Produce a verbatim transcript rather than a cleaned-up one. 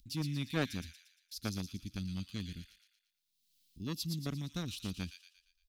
«Тинный катер», — сказал капитан МакЭллерот. Лоцман бормотал что-то.